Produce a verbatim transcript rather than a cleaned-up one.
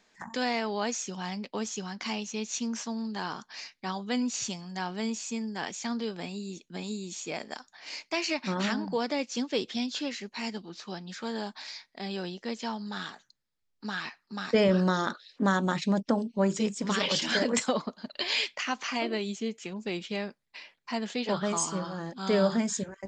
对，我喜欢，我喜欢看一些轻松的，然后温情的、温馨的，相对文艺文艺一些的。但是韩啊，国的警匪片确实拍的不错。你说的，呃，有一个叫马马马对，马，马马马什么东，我已经对，记不起来，我只马上知道我懂，他拍的一些警匪片拍的非我很常好啊喜欢，对，我啊！很喜欢